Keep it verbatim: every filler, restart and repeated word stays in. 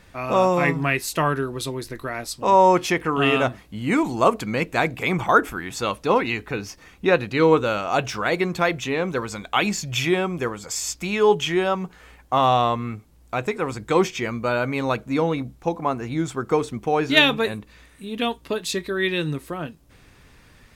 Uh, oh. I, my starter was always the grass one. Oh, Chikorita. Um, you love to make that game hard for yourself, don't you? Because you had to deal with a, a dragon-type gym. There was an ice gym. There was a steel gym. Um, I think there was a ghost gym, but I mean, like, the only Pokemon that used were ghost and poison. Yeah, but and, you don't put Chikorita in the front.